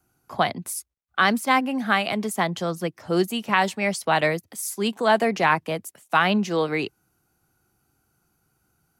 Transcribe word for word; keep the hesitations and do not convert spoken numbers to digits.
Quince. I'm snagging high-end essentials like cozy cashmere sweaters, sleek leather jackets, fine jewelry.